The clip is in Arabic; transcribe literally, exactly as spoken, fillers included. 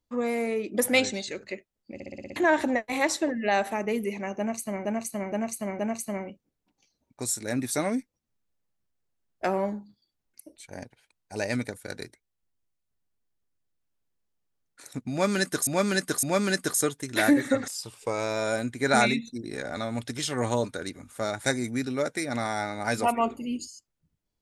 واي بس ماشي ماشي ماشي. اوكي. احنا ما خدناهاش في ال- في اعدادي، احنا خدناها في ثانوي، خدناها في ثانوي، خدناها في ثانوي، خدناها في ثانوي. قصة الأيام دي في ثانوي؟ اه. مش عارف، على أيامي كان في إعدادي. المهم إن أنت خس- المهم إن أنت خس- المهم إن أنت خسرتي لعبتها بس، فأنت كده ماشي. عليكي. أنا ما قلتلكيش الرهان تقريبا، ففرق كبير دلوقتي. أنا أنا عايز لا ما أفرح. قلتليش.